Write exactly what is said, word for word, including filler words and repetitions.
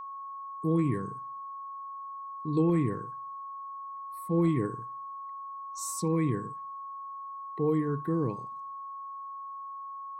Oyer, lawyer, foyer, Sawyer, boy or girl.